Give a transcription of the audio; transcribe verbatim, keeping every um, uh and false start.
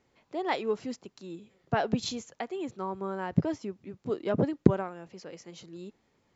then like it will feel sticky but which is I think is normal lah because you you put you are putting product on your face what essentially